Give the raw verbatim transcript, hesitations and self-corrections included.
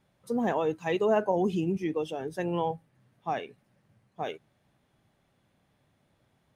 真係我哋睇到係一個好顯著嘅上升咯，係係。